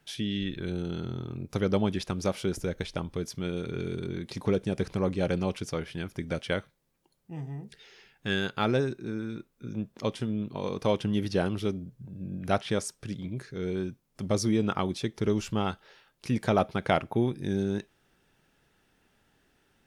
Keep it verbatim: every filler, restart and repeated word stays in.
Czyli yy, to wiadomo, gdzieś tam zawsze jest to jakaś tam powiedzmy yy, kilkuletnia technologia Renault czy coś, nie? W tych Daciach. Mhm. Yy, ale yy, o czym, o, to o czym nie wiedziałem, że Dacia Spring yy, to bazuje na aucie, które już ma kilka lat na karku yy,